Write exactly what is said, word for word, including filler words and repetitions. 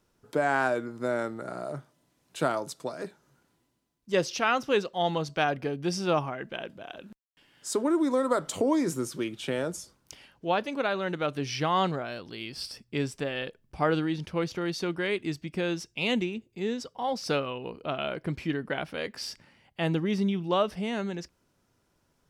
bad than uh, Child's Play. Yes, Child's Play is almost bad good. This is a hard bad bad. So what did we learn about toys this week, Chance? Well, I think what I learned about the genre, at least, is that part of the reason Toy Story is so great is because Andy is also uh, computer graphics. And the reason you love him and his